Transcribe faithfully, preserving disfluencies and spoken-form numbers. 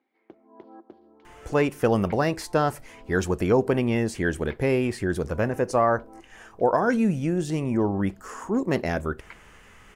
Plate, fill in the blank stuff. Here's what the opening is, here's what it pays, here's what the benefits are. Or are you using your recruitment advert